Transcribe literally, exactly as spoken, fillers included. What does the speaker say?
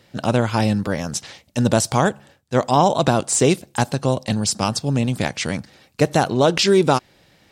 and other high-end brands. And the best part? They're all about safe, ethical, and responsible manufacturing. Get that luxury vibe.